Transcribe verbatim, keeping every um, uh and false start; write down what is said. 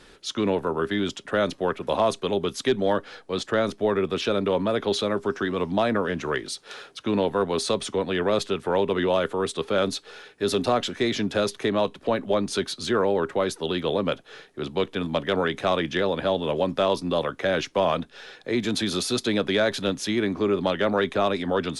Schoonover refused transport to the hospital, but Skidmore was transported to the Shenandoah Medical Center for treatment of minor injuries. Schoonover was subsequently arrested for O W I first offense. His intoxication test came out to point one six zero, or twice the legal limit. He was booked into the Montgomery County Jail and held on a one thousand dollars cash bond. Agencies assisting at the accident scene included the Montgomery County Emergency